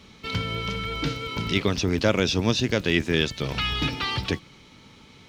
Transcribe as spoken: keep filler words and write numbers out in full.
Y con su guitarra y su música te dice esto.